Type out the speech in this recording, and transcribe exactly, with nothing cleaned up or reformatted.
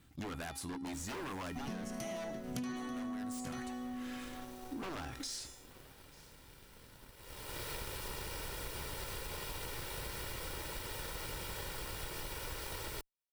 You have absolutely zero ideas and you don't know where to start. Relax.